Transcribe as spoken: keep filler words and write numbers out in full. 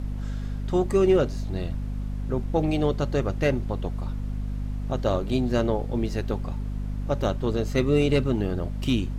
東京にはですね、六本木の例えば店舗とか、あとは銀座のお店とか、あとは当然セブンイレブンのような大きい